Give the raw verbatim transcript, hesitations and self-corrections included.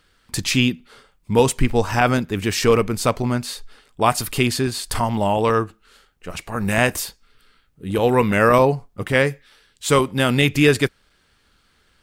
to cheat. Most people haven't. They've just showed up in supplements. Lots of cases. Tom Lawler, Josh Barnett, Yoel Romero. Okay. So now Nate Diaz gets